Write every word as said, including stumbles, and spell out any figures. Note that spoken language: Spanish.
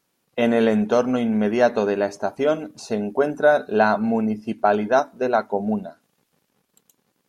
En el entorno inmediato de la estación se encuentra la Municipalidad de la comuna.